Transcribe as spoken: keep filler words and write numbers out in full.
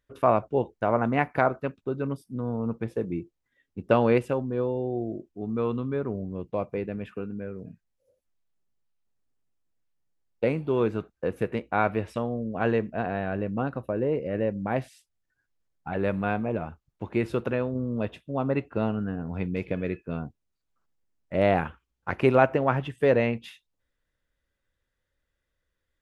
tu fala, pô, tava na minha cara o tempo todo e eu não, não, não percebi. Então esse é o meu, o meu número um, meu top aí da minha escolha número um. Tem dois. eu- eh, Você tem a versão ale, eh, alemã que eu falei, ela é mais. A alemã é melhor. Porque esse outro é um. É tipo um americano, né? Um remake americano. É. Aquele lá tem um ar diferente.